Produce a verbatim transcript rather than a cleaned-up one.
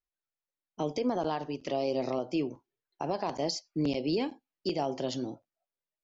El tema de l'àrbitre era relatiu: a vegades n'hi havia i d'altres no.